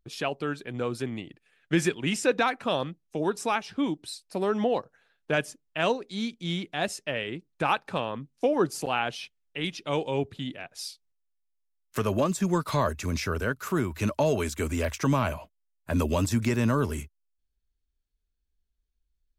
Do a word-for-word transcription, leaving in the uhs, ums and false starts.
shelters and those in need. Visit leesa.com forward slash hoops to learn more. That's L-E-E-S-A dot com forward slash H O O P S. For the ones who work hard to ensure their crew can always go the extra mile, and the ones who get in early